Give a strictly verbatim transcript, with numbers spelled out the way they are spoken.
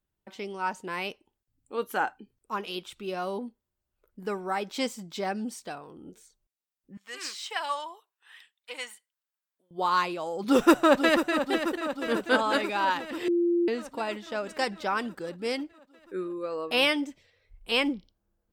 watching last night. What's that? On H B O. The Righteous Gemstones. This show is wild. That's all I got. It is quite a show. It's got John Goodman. Ooh, I love him. And, and